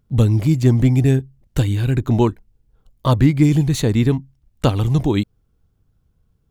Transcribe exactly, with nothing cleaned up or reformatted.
Bungee ജംപിങ്ങിന് തയ്യാറെടുക്കുമ്പോൾ അബിഗെയിലിന്റെ ശരീരം തളർന്നുപോയി.